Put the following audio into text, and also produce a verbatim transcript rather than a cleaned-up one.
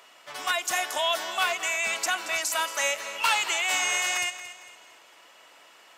ไม่ใช่คนไม่ดีฉันมีสติไม่ดี